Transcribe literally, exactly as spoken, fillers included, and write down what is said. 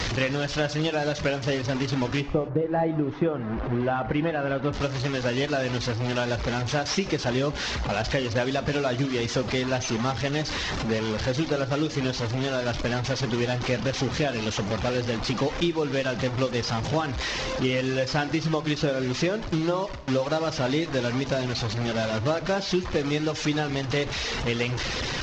Entre Nuestra Señora de la Esperanza y el Santísimo Cristo de la Ilusión. La primera de las dos procesiones de ayer, la de Nuestra Señora de la Esperanza, sí que salió a las calles de Ávila, pero la lluvia hizo que las imágenes del Jesús de la Salud y Nuestra Señora de la Esperanza se tuvieran que refugiar en los soportales del Chico y volver al templo de San Juan. Y el Santísimo Cristo de la Ilusión no lograba salir de la ermita de Nuestra Señora de las Vacas, suspendiendo finalmente el encuentro.